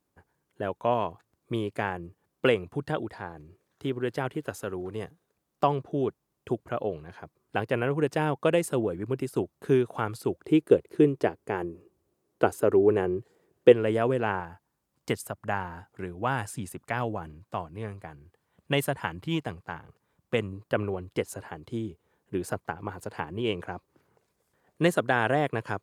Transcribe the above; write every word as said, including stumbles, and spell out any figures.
แล้วก็มีการเปล่งพุทธอุทานที่พระพุทธเจ้าที่ตรัสรู้เนี่ยต้องพูดทุกพระองค์นะครับหลังจากนั้นพระพุทธเจ้าก็ได้เสวยวิมุตติสุขคือความสุขที่เกิดขึ้นจากการตรัสรู้นั้นเป็นระยะเวลาเจ็ดสัปดาห์หรือว่าสี่สิบเก้าวันต่อเนื่องกันในสถานที่ต่างๆเป็นจำนวนเจ็ดสถานที่หรือสัตตมหาสถานนี่เองครับในสัปดาห์แรกนะครับ